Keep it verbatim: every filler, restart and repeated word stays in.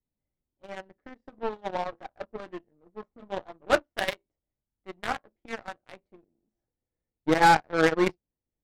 And the Crucible, while it got uploaded and was listenable on the website, did not appear on iTunes. Yeah, or at least